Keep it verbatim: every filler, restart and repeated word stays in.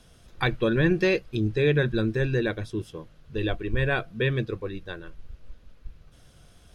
Actualmente integra el plantel del Acassuso, de la Primera B Metropolitana.